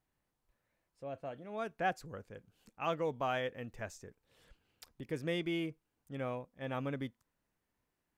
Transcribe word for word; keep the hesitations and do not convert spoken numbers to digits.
So I thought, you know what? That's worth it. I'll go buy it and test it. Because maybe, you know, and I'm going to be